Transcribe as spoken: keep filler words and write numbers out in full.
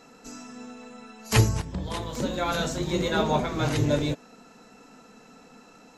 Allahumma salli ala sayyidina Muhammadin nabi